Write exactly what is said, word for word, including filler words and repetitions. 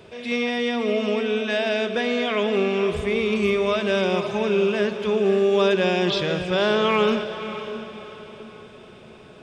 يوم لا بيع فيه ولا خلة ولا شفاعة